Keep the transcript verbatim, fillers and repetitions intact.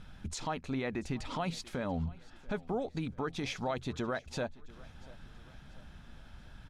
tightly edited heist film have brought the British writer-director